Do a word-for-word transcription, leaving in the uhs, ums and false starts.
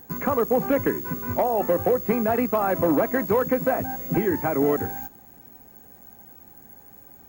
colorful stickers, all for fourteen ninety-five for records or cassettes. Here's how to order.